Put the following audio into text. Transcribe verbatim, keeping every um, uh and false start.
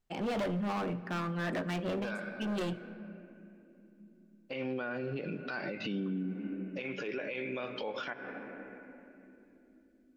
Cảm gia đình thôi. Còn ờ, đợt này thì em đang xem Dạ. phim gì? Em à, hiện tại thì em thấy là em à, có khá